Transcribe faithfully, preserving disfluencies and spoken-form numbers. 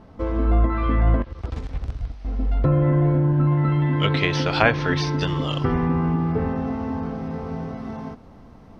Okay, so high first, then low.